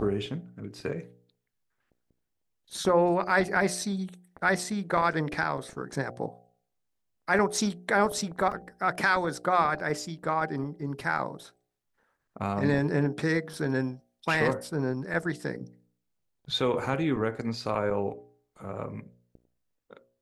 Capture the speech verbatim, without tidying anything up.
inspiration, I would say. So I, I see I see God in cows, for example. I don't see I don't see God, a cow as God. I see God in, in cows, um, and in and in pigs, and in plants, sure. and in everything. So how do you reconcile um,